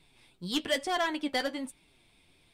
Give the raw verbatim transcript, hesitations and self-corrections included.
ఈ ప్రచారానికి తెరదించి